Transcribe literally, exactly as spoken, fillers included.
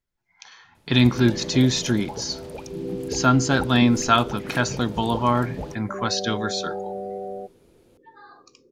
It includes two streets: Sunset Lane south of Kessler Boulevard and Questover Circle.